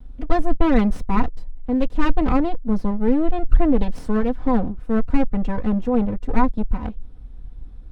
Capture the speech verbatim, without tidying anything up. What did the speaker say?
It was a barren spot, and the cabin on it was a rude and primitive sort of home for a carpenter and joiner to occupy.